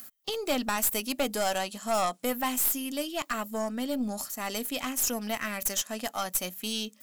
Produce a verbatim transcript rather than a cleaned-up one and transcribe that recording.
این دلبستگی به دارایی‌ها به وسیله عوامل مختلفی از جمله ارزش‌های عاطفی،